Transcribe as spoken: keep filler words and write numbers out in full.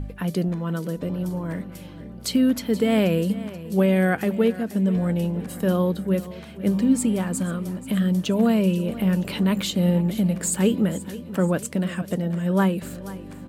I didn't want to live anymore, to today, where I wake up in the morning filled with enthusiasm and joy and connection and excitement for what's going to happen in my life.